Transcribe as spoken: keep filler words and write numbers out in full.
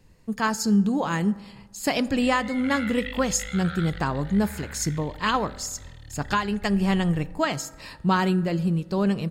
Ang kasunduan sa empleyadong nag-request ng tinatawag na flexible hours. Sakaling tanggihan ng request, maaaring dalhin ito ng